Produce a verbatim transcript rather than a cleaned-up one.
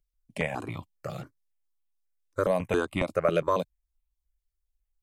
kerjuttaa. Rantoja kiertävälle val...